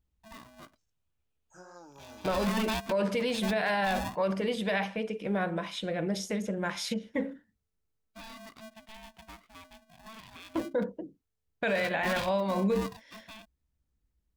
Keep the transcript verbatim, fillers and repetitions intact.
ما قلت ما قلتليش بقى ما قلتليش بقى حكايتك ايه مع المحشي، ما جبناش سيرة المحشي. ورق العنب اه موجود.